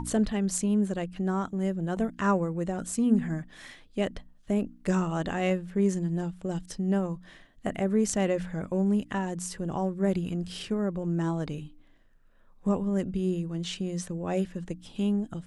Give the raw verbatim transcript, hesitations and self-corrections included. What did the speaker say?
It sometimes seems that I cannot live another hour without seeing her, yet, thank God, I have reason enough left to know that every sight of her only adds to an already incurable malady. What will it be when she is the wife of the King of